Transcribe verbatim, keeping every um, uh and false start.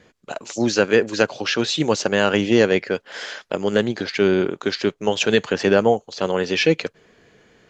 bah, vous avez vous accrochez aussi. Moi, ça m'est arrivé avec euh, bah, mon ami que je te, que je te mentionnais précédemment concernant les échecs.